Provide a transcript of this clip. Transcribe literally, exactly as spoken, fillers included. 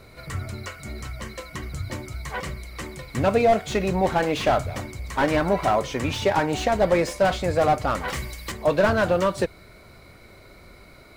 Nowy Jork, czyli mucha nie siada. Ania mucha oczywiście, a nie siada, bo jest strasznie zalatana. Od rana do nocy